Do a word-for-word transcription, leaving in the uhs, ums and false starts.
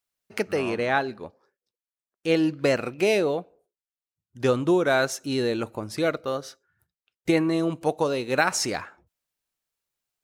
Que te no. diré algo. El vergueo de Honduras y de los conciertos tiene un poco de gracia.